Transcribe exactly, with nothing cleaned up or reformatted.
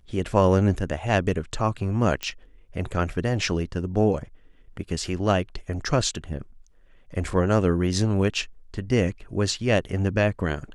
He had fallen into the habit of talking much and confidentially to the boy, because he liked and trusted him, and for another reason which, to Dick, was yet in the background.